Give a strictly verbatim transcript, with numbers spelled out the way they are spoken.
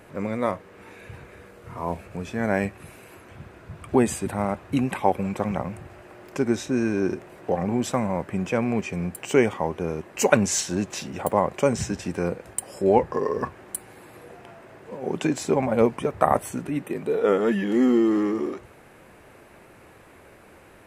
有没有看到？好，我现在来喂食它樱桃红蟑螂。这个是网络上哦评价目前最好的钻石级，好不好？钻石级的活饵。我这次我买了比较大只的一点的，哎呦！